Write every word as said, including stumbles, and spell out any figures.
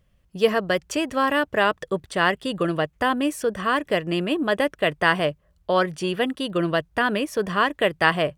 यह बच्चे द्वारा प्राप्त उपचार की गुणवत्ता में सुधार करने में मदद करता है और जीवन की गुणवत्ता में सुधार करता है।